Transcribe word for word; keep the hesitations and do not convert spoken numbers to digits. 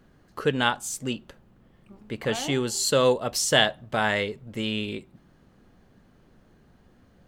could not sleep because what? she was so upset by the